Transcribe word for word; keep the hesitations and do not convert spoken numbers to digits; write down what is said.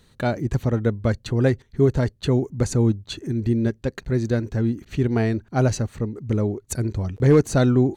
የተፈረደባቸው ላይ ህይወታቸው በሰው እጅ እንዲነጠቅ ፕሬዝዳንታዊ ፊርማዬን አላሰፍርም ብለው ጸንተዋል። በህይወት ሳሉ